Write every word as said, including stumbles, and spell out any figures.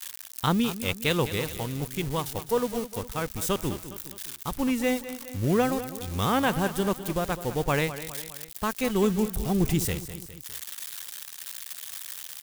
আমি একেলগে সন্মুখীন হোৱা সকলোবোৰ কথাৰ পিছতো আপুনি যে মোৰ আঁৰত ইমান আঘাতজনক কিবা এটা ক'ব পাৰে তাকে লৈ মোৰ খং উঠিছে।